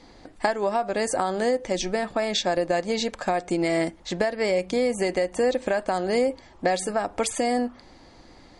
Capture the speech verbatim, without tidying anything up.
Her wiha bi rêz an li tecrübeyên xwe yên şaredariyê jî bikartîne. Ji ber vê yekê zêdetir Firatanlê bersiva pirsên